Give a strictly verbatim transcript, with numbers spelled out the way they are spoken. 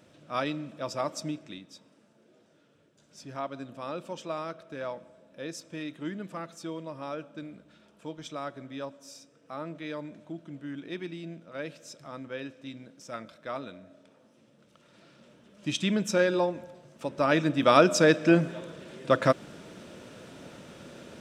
ein Ersatzmitglied. Sie haben den Wahlvorschlag der S P-Grünen-Fraktion erhalten. Vorgeschlagen wird Angern Guggenbühl-Evelyn, Rechtsanwältin Sankt Gallen. Die Stimmenzähler verteilen die Wahlzettel. Der